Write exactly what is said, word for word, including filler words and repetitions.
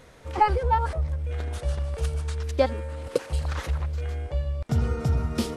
Chân